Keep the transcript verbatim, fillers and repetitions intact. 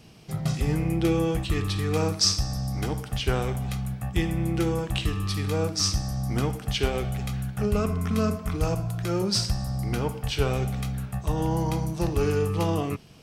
Indoor kitty loves milk jug. Indoor kitty loves milk jug. Glub, glub, glub goes milk jug all the live long